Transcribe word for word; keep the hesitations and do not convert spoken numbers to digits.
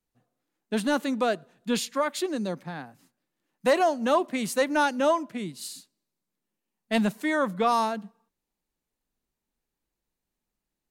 There's nothing but destruction in their path. They don't know peace. They've not known peace. And the fear of God